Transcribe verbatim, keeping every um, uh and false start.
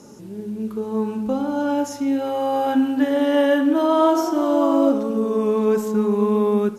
En compasión de nosotros, oh